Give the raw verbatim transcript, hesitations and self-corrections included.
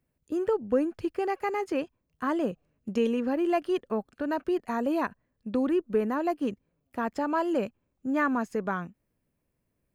ᱤᱧ ᱫᱚ ᱵᱟᱹᱧ ᱴᱷᱤᱠᱟᱹᱱ ᱟᱠᱟᱱᱟ ᱡᱮ ᱟᱞᱮ ᱰᱮᱞᱤᱵᱷᱟᱨᱤ ᱞᱟᱹᱜᱤᱫ ᱚᱠᱛᱚ ᱱᱟᱹᱯᱤᱛ ᱟᱞᱮᱭᱟᱜ ᱫᱩᱨᱤᱵ ᱵᱮᱱᱟᱣ ᱞᱟᱹᱜᱤᱫ ᱠᱟᱸᱪᱟᱢᱟᱞ ᱞᱮ ᱧᱟᱢᱟ ᱥᱮ ᱵᱟᱝ ᱾